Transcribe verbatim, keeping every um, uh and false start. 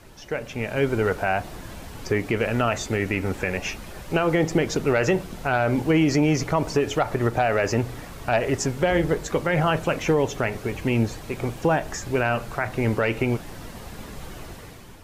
stretching it over the repair to give it a nice, smooth, even finish. Now we're going to mix up the resin. Um, we're using Easy Composites Rapid Repair Resin. Uh, it's, a very, it's got very high flexural strength, which means it can flex without cracking and breaking.